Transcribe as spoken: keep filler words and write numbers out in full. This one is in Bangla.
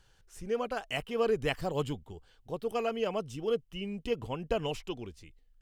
সিনেমাটা একেবারে দেখার অযোগ্য। গতকাল আমি আমার জীবনের তিনটে ঘন্টা নষ্ট করেছি।